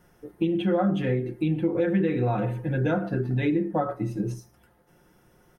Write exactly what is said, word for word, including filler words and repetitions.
integrated into everyday life and adapted to daily practices.